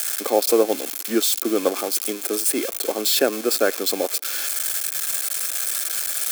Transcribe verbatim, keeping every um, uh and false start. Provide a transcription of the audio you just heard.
castade honom just på grund av hans intensitet, och han kändes verkligen som att